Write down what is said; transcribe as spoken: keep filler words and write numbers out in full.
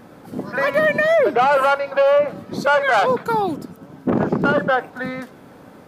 Please, I don't know. The guy running there, stay back. All cold. Stay back, please.